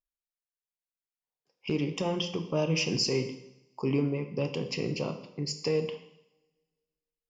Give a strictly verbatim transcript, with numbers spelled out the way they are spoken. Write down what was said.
He returned to Parrish and said, "Could you make that a change-up instead?"